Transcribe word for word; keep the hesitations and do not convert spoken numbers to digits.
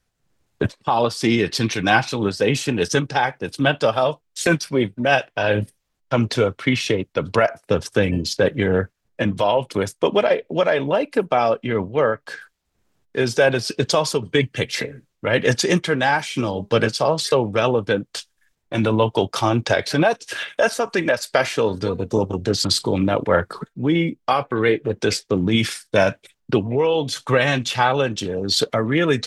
its policy, its internationalization, its impact, its mental health. Since we've met, I've come to appreciate the breadth of things that you're involved with. But what I what I like about your work is that it's it's also big picture, right? It's international, but it's also relevant in the local context. And that's that's something that's special to the Global Business School Network. We operate with this belief that the world's grand challenges are really